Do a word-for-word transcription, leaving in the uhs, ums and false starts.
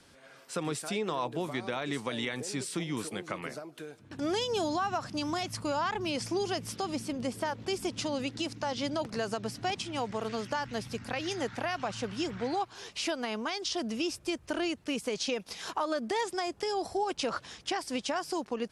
самостійно або в ідеалі в альянсі з союзниками. Нині у лавах німецької армії служать сто вісімдесят тисяч чоловіків та жінок. Для забезпечення обороноздатності країни треба, щоб їх було щонайменше двісті три тисячі. Але де знайти охочих? Час від часу у політичній